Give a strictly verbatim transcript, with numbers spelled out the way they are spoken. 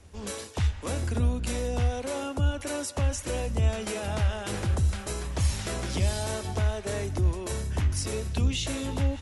В округе аромат распространяя, я подойду к цветущему